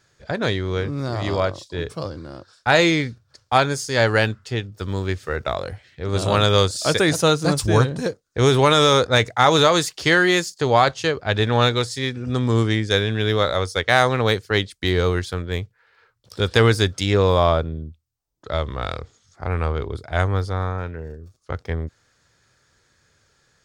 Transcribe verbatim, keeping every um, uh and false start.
I know you would. No, if you watched it. Probably not. I honestly, I rented the movie for a dollar. It was no. one of those. I thought you saw it. That's worth it. It was one of the like. I was always curious to watch it. I didn't want to go see it in the movies. I didn't really want. I was like, ah, I'm gonna wait for H B O or something. That there was a deal on, um, uh, I don't know if it was Amazon or fucking